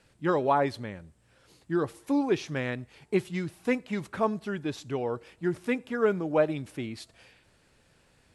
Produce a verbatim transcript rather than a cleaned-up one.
You're a wise man. You're a foolish man if you think you've come through this door, you think you're in the wedding feast,